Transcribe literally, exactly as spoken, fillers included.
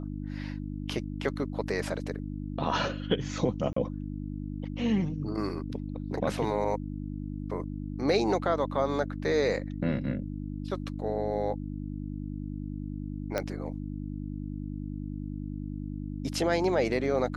結局固定されてる。あ、そうなの。うん。なんかその、メインのカードは変わんなくて、うんうん、ちょっとこう、なんていうの ?いち 枚にまい入れるような